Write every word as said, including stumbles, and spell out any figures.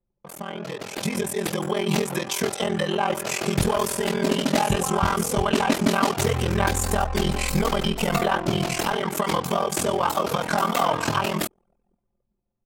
Find it. Jesus is the way, he's the truth and the life. He dwells in me, that is why I'm so alive now. Take it, not stop me, nobody can block me. I am from above, so I overcome all. I am